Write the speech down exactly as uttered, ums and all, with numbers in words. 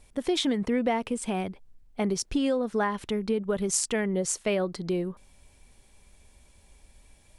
The fisherman threw back his head, and his peal of laughter did what his sternness failed to do.